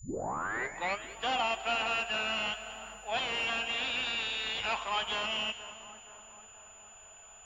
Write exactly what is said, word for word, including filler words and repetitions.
قدر فهدى والذي أخرج